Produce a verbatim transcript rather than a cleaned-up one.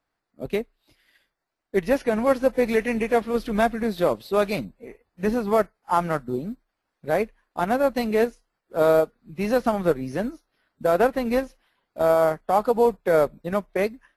Okay, it just converts the peg latent data flows to MapReduce jobs. So again, this is what I'm not doing, right? Another thing is, uh, these are some of the reasons. The other thing is, uh, talk about uh, you know peg.